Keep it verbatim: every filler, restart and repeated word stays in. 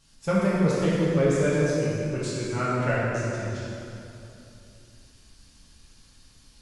Something was taking place at his feet which did not attract his attention.